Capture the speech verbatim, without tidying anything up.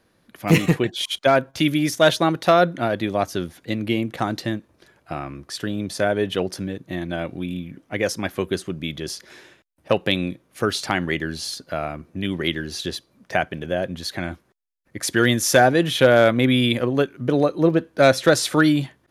Find me twitch.tv slash Lamatod. I do lots of in-game content, um, Extreme, Savage, Ultimate, and uh, we. I guess my focus would be just helping first-time raiders, uh, new raiders, just tap into that and just kind of experience Savage, uh, maybe a, li- bit, a little bit uh, stress-free